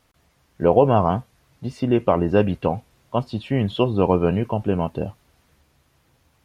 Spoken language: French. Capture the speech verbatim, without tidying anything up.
Le romarin, distillé par les habitants, constitue une source de revenus complémentaire.